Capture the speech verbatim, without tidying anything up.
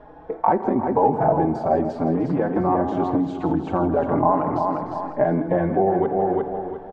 I think both have insights, and maybe economics just needs to return to economics, and and or or.